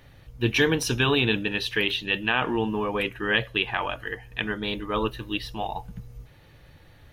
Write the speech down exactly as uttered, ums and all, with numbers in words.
The German civilian administration did not rule Norway directly, however, and remained relatively small.